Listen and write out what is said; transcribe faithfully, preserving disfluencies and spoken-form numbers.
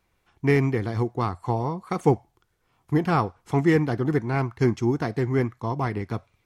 nên để lại hậu quả khó khắc phục. Nguyễn Thảo, phóng viên Đài Tiếng nói Việt Nam thường trú tại Tây Nguyên có bài đề cập.